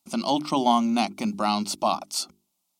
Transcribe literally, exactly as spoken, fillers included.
with an ultra-long neck and brown spots.